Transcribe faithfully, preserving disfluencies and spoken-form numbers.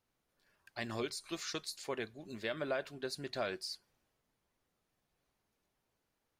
Ein Holzgriff schützt vor der guten Wärmeleitung des Metalls.